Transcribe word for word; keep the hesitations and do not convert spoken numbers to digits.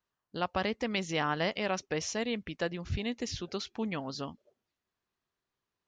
La parete mesiale era spessa e riempita di un fine tessuto spugnoso.